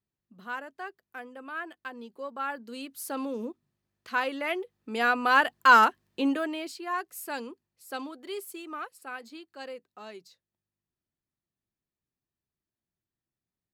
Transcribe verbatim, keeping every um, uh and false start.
भारतक अंडमान आ निकोबार द्वीप समूह थाईलैंड, म्यांमार आ इंडोनेशियाक सङ्ग समुद्री सीमा साझी करैत अछि।